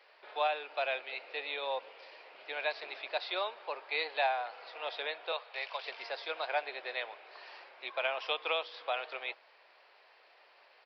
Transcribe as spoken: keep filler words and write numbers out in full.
el cual para el Ministerio tiene una gran significación porque es, la, es uno de los eventos de concientización más grandes que tenemos. Y para nosotros, para nuestro Ministerio,